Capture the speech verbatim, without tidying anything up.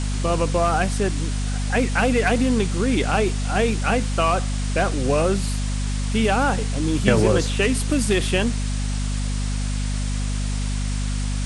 blah, blah, blah. I said, I, I, I didn't agree. I, I, I thought that was P I. I mean, he's yeah, in a chase position.